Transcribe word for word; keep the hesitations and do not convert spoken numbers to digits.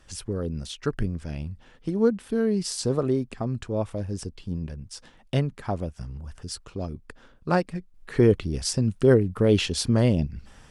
his were in the stripping vein, he would very civilly come to offer his attendance, and cover them with his cloak, like a courteous and very gracious man.